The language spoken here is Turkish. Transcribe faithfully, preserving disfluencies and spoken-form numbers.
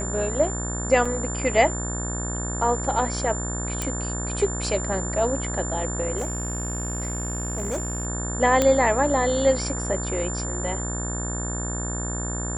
böyle. Camlı bir küre. Altı ahşap. Küçük küçük bir şey kanka. Avuç kadar böyle. Hani laleler var. Laleler ışık saçıyor içinde.